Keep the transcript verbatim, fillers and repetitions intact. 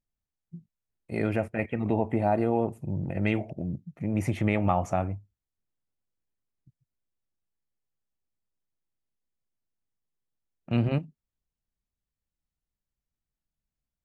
Eu já fui aqui no do Hopi Hari, eu é meio, me senti meio mal, sabe? Uhum.